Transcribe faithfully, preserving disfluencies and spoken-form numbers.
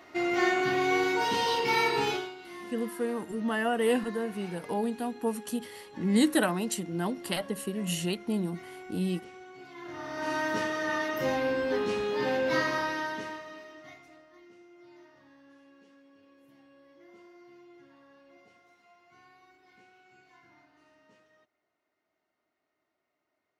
Aquilo foi o maior erro da vida. Ou então o povo que literalmente não quer ter filho de jeito nenhum. E